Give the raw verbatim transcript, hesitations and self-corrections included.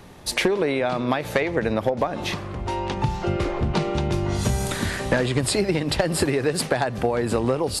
It's truly um, my favorite in the whole bunch. Now, as you can see, the intensity of this bad boy is a little